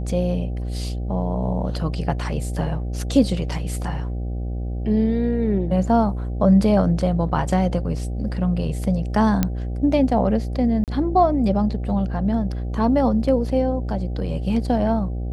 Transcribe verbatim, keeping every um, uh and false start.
이제 어 저기가 다 있어요. 스케줄이 다 있어요. 음. 그래서 언제 언제 뭐 맞아야 되고 있, 그런 게 있으니까. 근데 이제 어렸을 때는 한 번 예방접종을 가면 다음에 언제 오세요까지 또 얘기해줘요.